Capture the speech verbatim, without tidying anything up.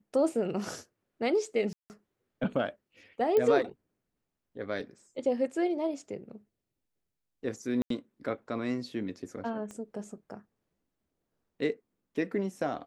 どうすんの何してんのやばい。大丈夫やばい。やばいです。え、じゃあ普通に何してんの？いや、普通に学科の演習めっちゃ忙しい。ああ、そっかそっか。え、逆にさ、